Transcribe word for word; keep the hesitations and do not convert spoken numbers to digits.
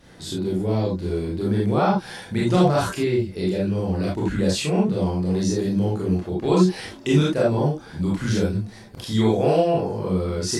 ce devoir de, de mémoire, mais d'embarquer également la population dans, dans les événements que l'on propose, et notamment nos plus jeunes, qui auront euh, ces